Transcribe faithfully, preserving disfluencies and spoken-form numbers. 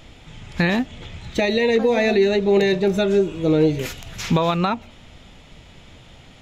হ্যাঁ চাইলেন আইবো আয়া লইয়া যাইবো মানে একজন স্যার জানানি যে বাবার নাম